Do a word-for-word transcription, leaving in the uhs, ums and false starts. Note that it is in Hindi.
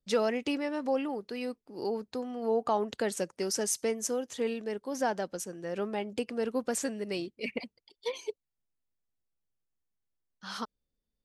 जॉरिटी में मैं बोलूँ तो ये वो, तुम वो काउंट कर सकते हो, सस्पेंस और थ्रिल मेरे को ज्यादा पसंद है, रोमांटिक मेरे को पसंद नहीं है। हाँ,